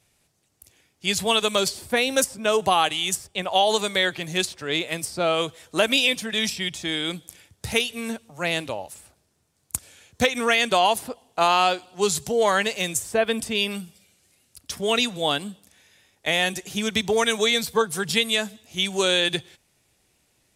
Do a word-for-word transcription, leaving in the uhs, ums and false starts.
He's one of the most famous nobodies in all of American history, and so let me introduce you to Peyton Randolph. Peyton Randolph uh, was born in seventeen twenty-one, and he would be born in Williamsburg, Virginia. He would